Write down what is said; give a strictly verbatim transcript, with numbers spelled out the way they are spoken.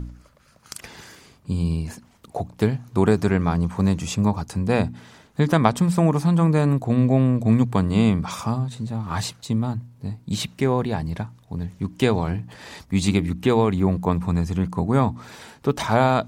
이 곡들, 노래들을 많이 보내주신 것 같은데 일단 맞춤송으로 선정된 공공공육 번님 아 진짜 아쉽지만 네, 이십 개월이 아니라 오늘 육 개월 뮤직앱 육 개월 이용권 보내드릴 거고요. 또 다